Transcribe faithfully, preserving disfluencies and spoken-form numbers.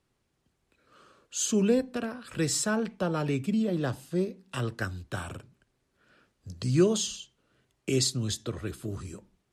Su letra resalta la alegría y la fe al cantar: Dios es nuestro refugio.